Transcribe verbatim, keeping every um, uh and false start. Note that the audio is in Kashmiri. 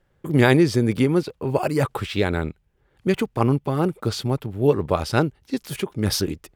میانہ زندگی منٛز واریاہ خوشی انان۔ مےٚ چھ پنن پان قسمت وول باسان ز ژٕ چھکھ مےٚ سۭتۍ۔